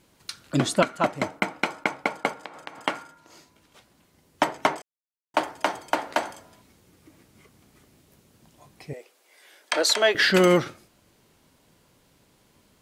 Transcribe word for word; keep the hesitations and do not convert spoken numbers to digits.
and you start tapping. Okay, let's make sure